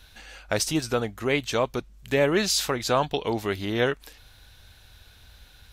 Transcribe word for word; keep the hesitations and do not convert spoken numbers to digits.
I see it's done a great job, but there is, for example, over here,